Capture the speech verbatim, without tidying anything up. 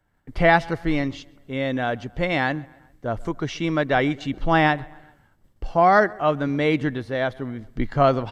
catastrophe in, in uh, Japan, the Fukushima Daiichi plant, part of the major disaster was because of